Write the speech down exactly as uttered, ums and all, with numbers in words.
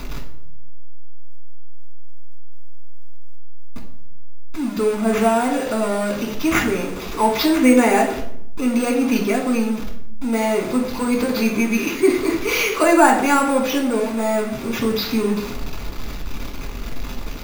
दो हज़ार इक्कीस में ऑप्शंस देना यार। इंडिया की थी क्या कोई? मैं कुछ कोई तो जीती थी कोई बात नहीं, आप ऑप्शन दो, मैं सोचती हूँ।